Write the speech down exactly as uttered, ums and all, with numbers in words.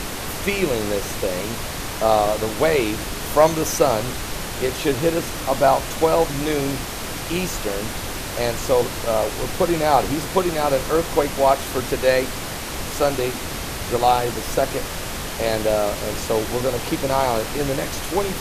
feeling this thing, uh, the wave from the sun. It should hit us about twelve noon Eastern, and so uh, we're putting out, he's putting out an earthquake watch for today, Sunday, July the second, and, uh, and so we're going to keep an eye on it. In the next twenty